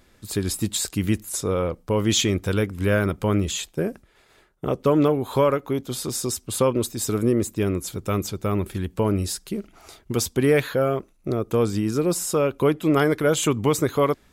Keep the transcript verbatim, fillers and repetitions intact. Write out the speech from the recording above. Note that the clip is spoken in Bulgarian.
социалистически вид по-висшия интелект влияе на по-нисшите, а то много хора, които са със способности сравними с тия на Цветан Цветанов или по-ниски, възприеха този израз, който най-накрая ще отблъсне хората